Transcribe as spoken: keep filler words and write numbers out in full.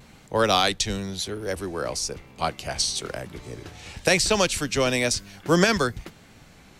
or at iTunes or everywhere else that podcasts are aggregated. Thanks so much for joining us. Remember,